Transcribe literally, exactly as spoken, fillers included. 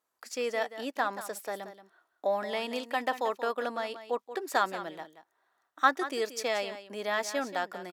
ചെയ്ത ഈ താമസസ്ഥലം ഓൺലൈനിൽ കണ്ട ഫോട്ടോകളുമായി ഒട്ടും സാമ്യമല്ല. അത് തീർച്ചയായും നിരാശയുണ്ടാക്കുന്നേ.